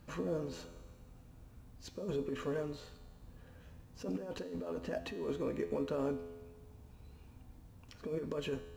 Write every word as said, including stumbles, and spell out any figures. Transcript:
friends, supposedly friends. Someday I'll tell you about a tattoo I was going to get one time. I was going to get a bunch of